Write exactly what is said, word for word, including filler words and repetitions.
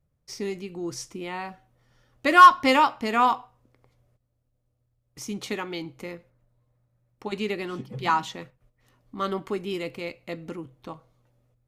Questione di gusti, eh. Però, però, però, sinceramente, puoi dire che non Sì. ti piace, ma non puoi dire che è brutto.